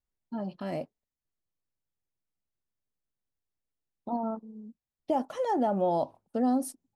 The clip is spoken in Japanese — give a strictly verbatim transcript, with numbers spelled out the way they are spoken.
はいはい。あー、じゃあ、カナダもフランス